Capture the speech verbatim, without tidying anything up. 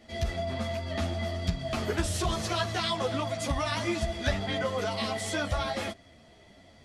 The sun's gone down, I'd love it to rise. Let me know that I've survived.